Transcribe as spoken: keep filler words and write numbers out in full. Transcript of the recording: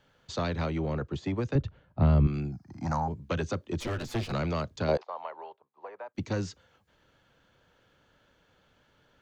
decide how you want to proceed with it. Um, you know, but it's up, it's your decision. I'm not, uh, it's not my role to delay that because